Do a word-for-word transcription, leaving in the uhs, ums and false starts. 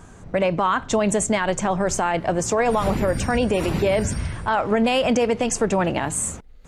Renee Bach joins us now to tell her side of the story, along with her attorney, David Gibbs. Uh, Renee and David, thanks for joining us.